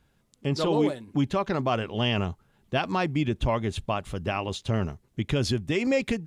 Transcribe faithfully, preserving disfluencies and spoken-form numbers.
And the so we, we're talking about Atlanta. That might be the target spot for Dallas Turner. Because if they make a